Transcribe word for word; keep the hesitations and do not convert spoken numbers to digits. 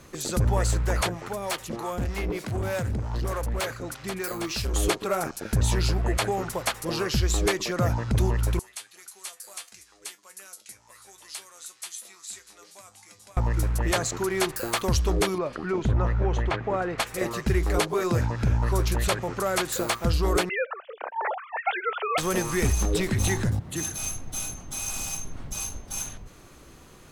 Запасы дахумпау, Тигуанини Пуэр. Жора поехал к дилеру еще с утра. Сижу у компа, уже шесть вечера. Тут тру... три куропатки, непонятки. Походу Жора запустил всех на бабки. Я скурил то, что было, плюс на хвост упали эти три кобылы. Хочется поправиться, а Жора не... Звонит дверь, тихо, тихо, тихо.